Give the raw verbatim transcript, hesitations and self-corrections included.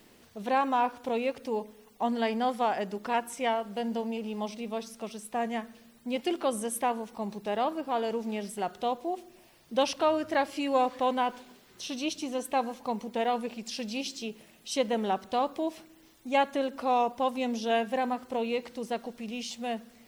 W ramach projektu online'owa edukacja będą mieli możliwość skorzystania nie tylko z zestawów komputerowych, ale również z laptopów. Do szkoły trafiło ponad trzydzieści zestawów komputerowych i trzydzieści siedem laptopów. Ja tylko powiem, że w ramach projektu zakupiliśmy